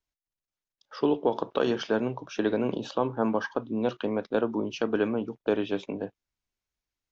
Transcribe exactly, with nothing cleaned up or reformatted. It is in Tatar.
Шул ук вакытта яшьләрнең күпчелегенең ислам һәм башка диннәр кыйммәтләре буенча белеме юк дәрәҗәсендә.